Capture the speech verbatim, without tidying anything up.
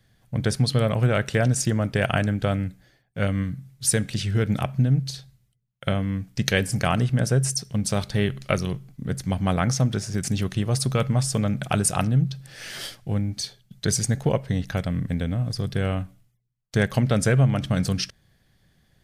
Und das muss man dann auch wieder erklären, ist jemand, der einem dann ähm, sämtliche Hürden abnimmt, ähm, die Grenzen gar nicht mehr setzt und sagt, hey, also jetzt mach mal langsam, das ist jetzt nicht okay, was du gerade machst, sondern alles annimmt. Und das ist eine Co-Abhängigkeit am Ende, ne? Also der, der kommt dann selber manchmal in so ein